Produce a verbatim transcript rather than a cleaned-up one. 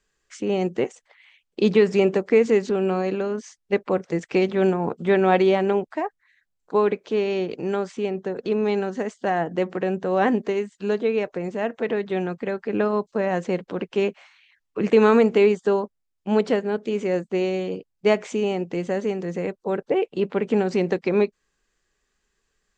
accidentes. Y yo siento que ese es uno de los deportes que yo no, yo no haría nunca porque no siento, y menos hasta de pronto antes lo llegué a pensar, pero yo no creo que lo pueda hacer porque últimamente he visto muchas noticias de, de accidentes haciendo ese deporte y porque no siento que me